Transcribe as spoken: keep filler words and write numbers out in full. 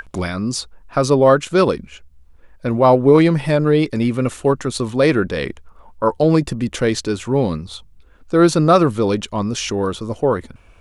Glens has a large village, and while William Henry and even a fortress of later date are only to be traced as ruins, there is another village on the shores of the Horicon.